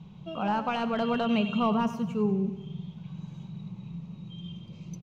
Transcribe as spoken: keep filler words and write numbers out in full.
कला कला बड़ बड़ मेघ भासुचु